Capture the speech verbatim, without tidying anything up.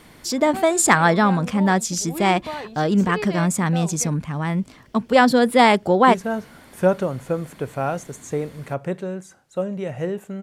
值得分享啊，让我们看到其实在呃一零八课纲下面，其实我们台湾哦，不要说在国外。Vierte und fünfte Vers des zehnten Kapitels sollen dir helfen,